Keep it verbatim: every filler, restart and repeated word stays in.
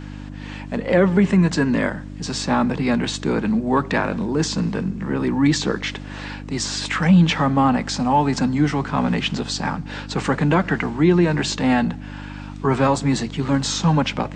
And everything that's in there is a sound that he understood and worked at and listened and really researched. These strange harmonics and all these unusual combinations of sound. So for a conductor to really understand Ravel's music, you learn so much about the